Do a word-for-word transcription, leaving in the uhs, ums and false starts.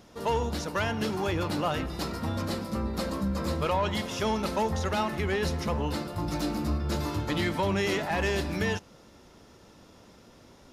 Folks, a brand new way of life. But all you've shown the folks around here is trouble, and you've only added misery.